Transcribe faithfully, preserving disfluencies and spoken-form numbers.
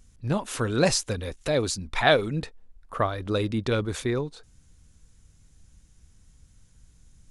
"Not for less than a thousand pound," cried Lady Durbeyfield.